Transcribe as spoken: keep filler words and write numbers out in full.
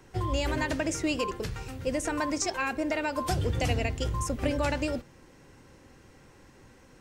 നിയമ നടപടി സ്വീകരിക്കും. ഇത് സംബന്ധിച്ച് ആഭ്യന്തര വകുപ്പ് ഉത്തരവിറക്കി. സുപ്രീം കോടതി